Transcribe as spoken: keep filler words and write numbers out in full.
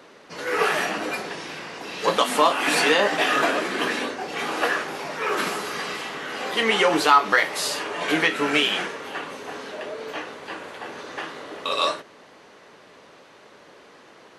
What the fuck? You see that? Give me your Zombrex. Give it to me. Uh.